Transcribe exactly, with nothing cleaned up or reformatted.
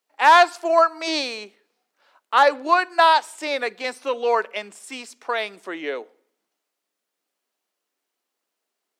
As for me, I would not sin against the Lord and cease praying for you.